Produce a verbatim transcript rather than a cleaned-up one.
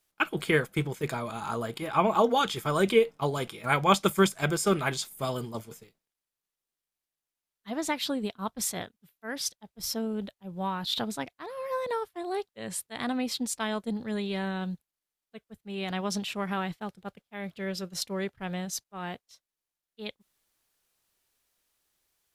I don't care if people think I I like it. I'll, I'll watch it. If I like it, I'll like it. And I watched the first episode and I just fell in love with it. I was actually the opposite. The first episode I watched, I was like, I don't really know if I like this. The animation style didn't really um, click with me, and I wasn't sure how I felt about the characters or the story premise, but it